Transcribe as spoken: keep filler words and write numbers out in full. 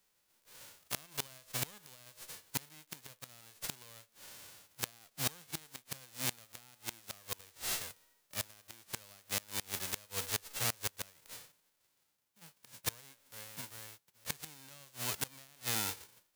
I'm blessed, and we're blessed. Maybe you can jump in on this too, Laura, that we're here because, you know, God needs our relationship. And I do feel like the enemy, the devil, just tries to, like, break, break, break. Because he knows what, imagine